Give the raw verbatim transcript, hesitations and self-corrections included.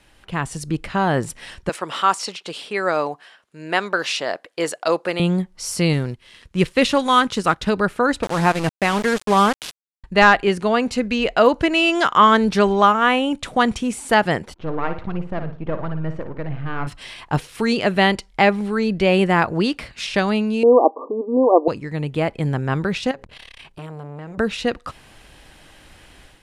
podcast is because the From Hostage to Hero membership is opening soon. The official launch is October first, but we're having a founders launch that is going to be opening on July twenty-seventh. July twenty-seventh. You don't want to miss it. We're going to have a free event every day that week showing you a preview of what you're going to get in the membership. And the membership